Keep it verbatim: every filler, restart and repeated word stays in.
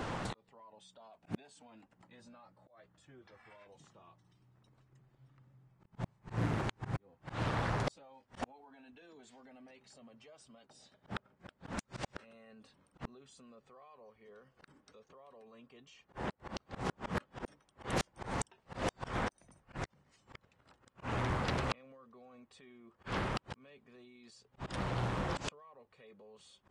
the throttle stop. This one is not quite to the throttle stop. So what we're going to do is we're going to make some adjustments and loosen the throttle here, the throttle linkage. And we're going to make these throttle cables